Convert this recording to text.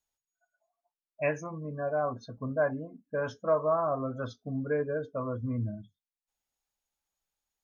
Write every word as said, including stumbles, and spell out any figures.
És un mineral secundari que es troba a les escombreres de les mines.